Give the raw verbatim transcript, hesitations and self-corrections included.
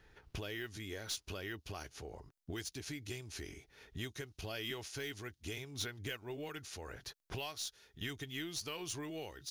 Player V S Player Platform. With Defeat Game Fee, you can play your favorite games and get rewarded for it. Plus, you can use those rewards